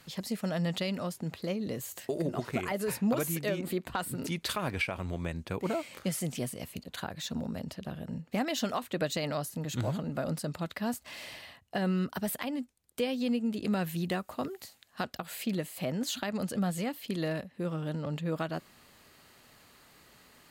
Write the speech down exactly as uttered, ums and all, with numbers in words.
Ich habe sie von einer Jane Austen Playlist. Oh, genommen. Okay. Also es muss die, irgendwie passen. Die tragischeren Momente, oder? Es sind ja sehr viele tragische Momente darin. Wir haben ja schon oft über Jane Austen gesprochen mhm. bei uns im Podcast. Ähm, aber es ist eine derjenigen, die immer wieder kommt. Hat auch viele Fans, schreiben uns immer sehr viele Hörerinnen und Hörer dazu.